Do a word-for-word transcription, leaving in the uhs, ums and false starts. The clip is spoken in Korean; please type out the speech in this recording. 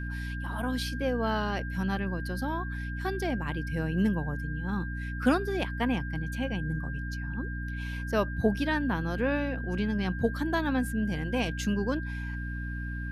여러 시대와 변화를 거쳐서 현재의 말이 되어 있는 거거든요. 그런 데서 약간의 약간의 차이가 있는 거겠죠. 그래서 복이란 단어를 우리는 그냥 복 한 단어만 쓰면 되는데 중국은